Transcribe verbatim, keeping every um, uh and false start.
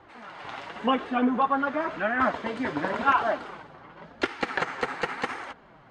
Mike, should I move up on that guy? No, no, no. Stay here. We gotta get right.